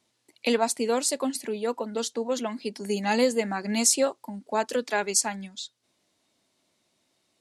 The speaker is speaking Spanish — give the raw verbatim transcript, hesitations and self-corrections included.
El bastidor se construyó con dos tubos longitudinales de magnesio con cuatro travesaños.